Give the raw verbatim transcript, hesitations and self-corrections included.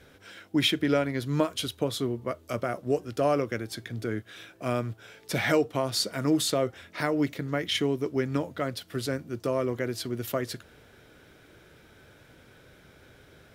We should be learning as much as possible about what the dialogue editor can do um, to help us, and also how we can make sure that we're not going to present the dialogue editor with a fait accompli.